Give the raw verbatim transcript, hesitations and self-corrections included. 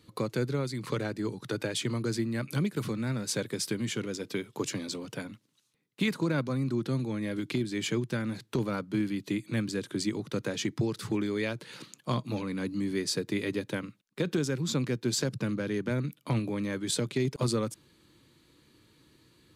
A Katedra az Inforádió oktatási magazinja, a mikrofonnál a szerkesztő műsorvezető Kocsonya Zoltán. Két korábban indult angol nyelvű képzése után tovább bővíti nemzetközi oktatási portfólióját a Molnay Nagy Művészeti Egyetem. kétezer-huszonkettő szeptemberében angol nyelvű szakjait azzal a